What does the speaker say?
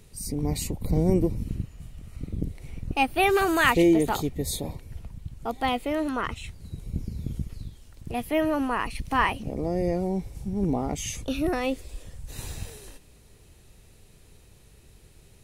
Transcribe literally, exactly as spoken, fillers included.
se machucando. É fêmea ou macho, feio pessoal? Aqui, pessoal. O pai é fêmea ou macho? É fêmea ou macho, pai? Ela é um, um macho. Ai.